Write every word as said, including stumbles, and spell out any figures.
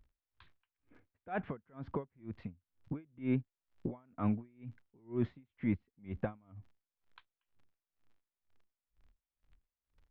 Start for Transcorp Hilton wey dey one Angwe Orosi Street, Maitama.